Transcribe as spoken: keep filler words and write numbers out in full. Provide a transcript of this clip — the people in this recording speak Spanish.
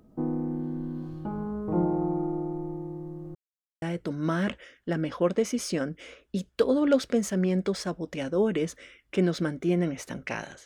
De tomar la mejor decisión y todos los pensamientos saboteadores que nos mantienen estancadas.